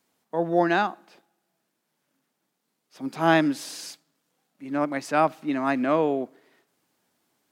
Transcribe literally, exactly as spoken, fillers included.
or worn out. Sometimes, you know, like myself, you know, I know